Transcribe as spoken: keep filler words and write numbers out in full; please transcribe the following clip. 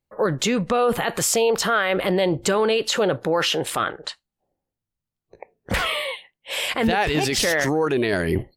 or do both at the same time and then donate to an abortion fund. And that is extraordinary.